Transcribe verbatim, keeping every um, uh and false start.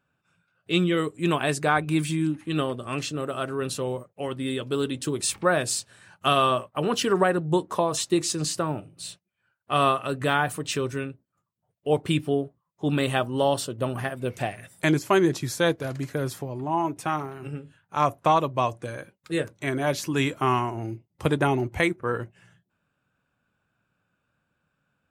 in your, you know, as God gives you, you know, the unction or the utterance or or the ability to express, uh, I want you to write a book called Sticks and Stones, uh, a guide for children or people who may have lost or don't have their path. And it's funny that you said that because for a long time, mm-hmm. I've thought about that. Yeah. And actually um, put it down on paper.